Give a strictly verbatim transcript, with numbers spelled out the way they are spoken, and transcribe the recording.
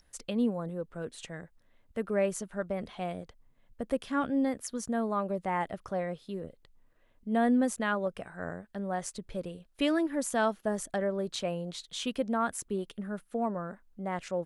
anyone who approached her, the grace of her bent head, but the countenance was no longer that of Clara Hewitt. None must now look at her, unless to pity. Feeling herself thus utterly changed, she could not speak in her former natural